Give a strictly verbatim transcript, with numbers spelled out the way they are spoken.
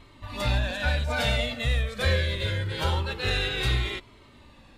Stay near me on the day